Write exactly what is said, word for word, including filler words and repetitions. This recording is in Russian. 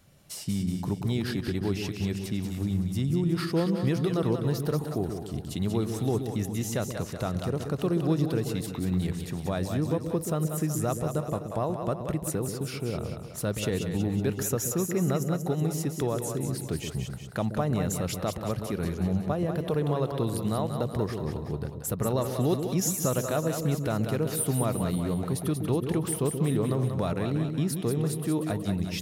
Си, крупнейший перевозчик нефти в Индию, лишен международной страховки. Теневой флот из десятков танкеров, который возит российскую нефть в Азию в обход санкций Запада, попал под прицел США, сообщает Bloomberg со ссылкой на знакомый с ситуацией источник. Компания со штаб-квартирой в Мумбаи, о которой мало кто знал до прошлого года, собрала флот из сорока восьми танкеров с суммарной емкостью до трёхсот миллионов баррелей и стоимостью один и четыре